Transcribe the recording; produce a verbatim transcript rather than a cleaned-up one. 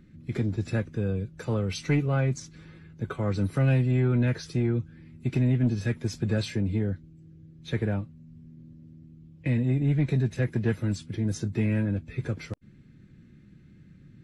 You can detect the color of street lights, the cars in front of you, next to you. You can even detect this pedestrian here. Check it out. And it even can detect the difference between a sedan and a pickup truck.